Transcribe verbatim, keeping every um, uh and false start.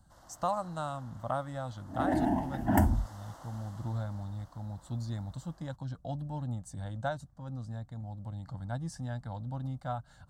Stále nám vravia, že daj zodpovednosť niekomu druhému, niekomu cudziemu. To sú tí akože odborníci, hej, daj zodpovednosť nejakému odborníkovi. Nájdi si nejakého odborníka a